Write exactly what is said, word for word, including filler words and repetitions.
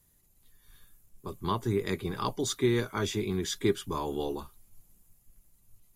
Wat moatte je ek yn Appelskea as je yn de skipsbou wolle?